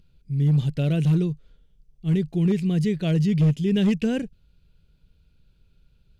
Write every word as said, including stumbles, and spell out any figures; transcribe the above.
मी म्हातारा झालो आणि कोणीच माझी काळजी घेतली नाही तर?